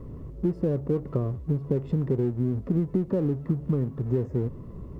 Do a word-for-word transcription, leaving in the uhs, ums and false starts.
इस एयरपोर्ट का इंस्पेक्शन करेगी। क्रिटिकल इक्विपमेंट जैसे